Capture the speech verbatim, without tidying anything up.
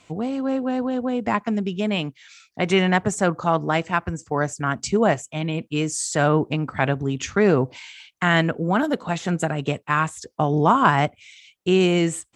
way, way, way, way, way back in the beginning, I did an episode called Life Happens For Us, Not To Us. And it is so incredibly true. And one of the questions that I get asked a lot is,